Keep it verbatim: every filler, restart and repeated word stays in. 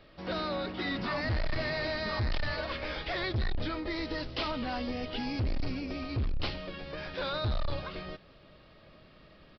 이제 이제 준비됐어 나의 길.